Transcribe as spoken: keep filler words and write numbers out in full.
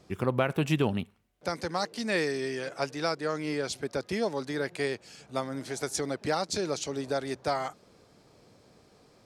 Roberto Gidoni. Tante macchine, al di là di ogni aspettativa, vuol dire che la manifestazione piace, la solidarietà